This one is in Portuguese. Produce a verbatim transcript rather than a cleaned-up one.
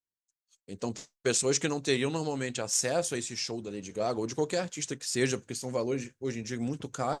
Então, pessoas que não teriam normalmente acesso a esse show da Lady Gaga, ou de qualquer artista que seja, porque são valores, hoje em dia, muito caros,